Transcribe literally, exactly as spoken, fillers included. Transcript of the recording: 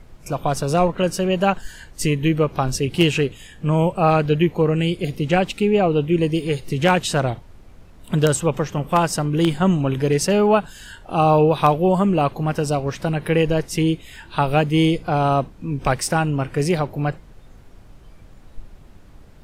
لخوا سزا ورکړل شوې ده چې دوی به پانسۍ کېږي. نو د دوی کورنۍ احتجاج کوي او د دوی له دې احتجاج سره د صوبه پښتونخوا اسمبلی هم ملګرې سوې وه او هغو هم له حکومته زه غوښتنه کړې ده چې هغه د پاکستان مرکزي حکومت